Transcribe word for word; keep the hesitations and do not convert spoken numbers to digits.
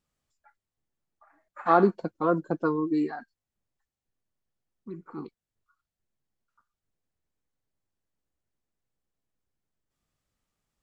सारी थकान खत्म हो गई यार। बिल्कुल।